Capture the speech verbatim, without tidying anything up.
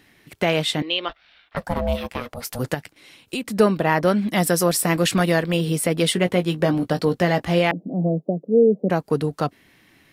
teljesen néma, akkor a méhek elpusztultak. Itt Dombrádon, ez az Országos Magyar Méhész Egyesület egyik bemutató telephelye, ahol szekvő és rakodókap